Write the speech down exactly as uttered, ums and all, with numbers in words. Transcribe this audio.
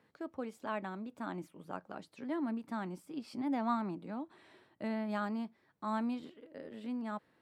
Polislerden bir tanesi uzaklaştırılıyor ama bir tanesi işine devam ediyor. Ee, yani amirin yaptığı